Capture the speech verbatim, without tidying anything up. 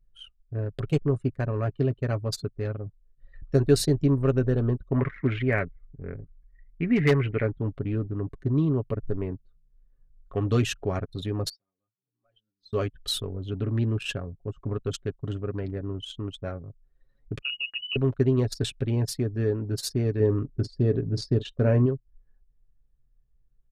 Ah, porque é que não ficaram lá? Aquilo é que era a vossa terra. Portanto, eu senti-me verdadeiramente como refugiado. ah, E vivemos durante um período num pequenino apartamento, com dois quartos e uma sala, dezoito pessoas. Eu dormi no chão, com os cobertores que a Cruz Vermelha nos, nos dava. E, portanto, tive um bocadinho esta experiência de, de, ser, hum, de, ser, de ser estranho.